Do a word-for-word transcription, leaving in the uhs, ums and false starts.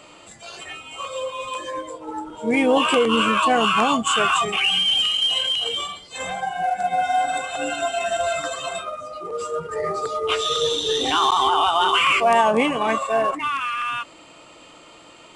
Relocate his entire bone structure. Wow, he didn't like that.